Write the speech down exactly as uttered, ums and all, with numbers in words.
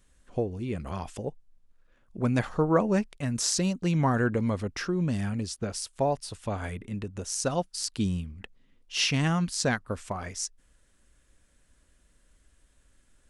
holy and awful. When the heroic and saintly martyrdom of a true man is thus falsified into the self-schemed, sham sacrifice